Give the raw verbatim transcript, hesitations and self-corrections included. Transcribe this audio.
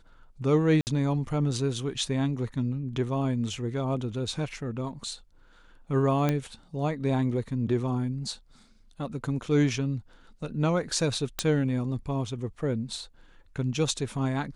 though reasoning on premises which the Anglican divines regarded as heterodox, arrived, like the Anglican divines, at the conclusion that no excess of tyranny on the part of a prince can justify acting